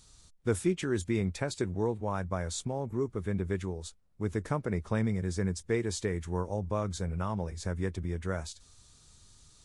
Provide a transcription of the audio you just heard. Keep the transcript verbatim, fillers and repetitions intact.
The feature is being tested worldwide by a small group of individuals, with the company claiming it is in its beta stage where all bugs and anomalies have yet to be addressed.